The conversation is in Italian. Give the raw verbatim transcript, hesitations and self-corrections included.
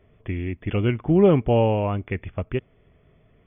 ti, ti rode il culo e un po' anche ti fa piacere.